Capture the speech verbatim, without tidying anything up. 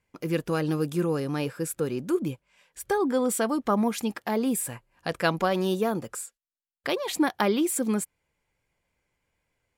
виртуального героя моих историй Дуби, стал голосовой помощник Алиса от компании Яндекс. Конечно, Алиса в настоящем